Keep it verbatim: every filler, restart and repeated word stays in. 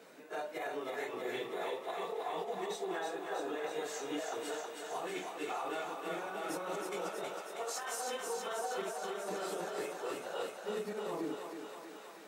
त्याग